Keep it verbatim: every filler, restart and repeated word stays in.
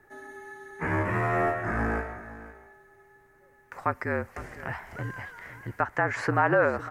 Je crois que euh, elle, elle partage ce malheur.